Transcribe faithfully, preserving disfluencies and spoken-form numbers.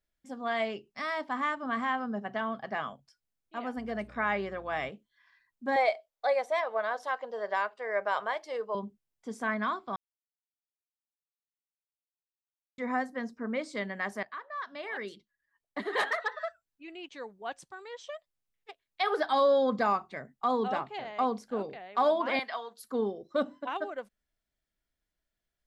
of like, eh, if I have them, I have them. If I don't, I don't. Yeah. I wasn't going to cry either way. But like I said, when I was talking to the doctor about my tubal to sign off on your husband's permission, and I said, I'm not married. You need your what's permission? It was an old doctor, old okay. doctor, old school, okay. well, old my, and old school. I would have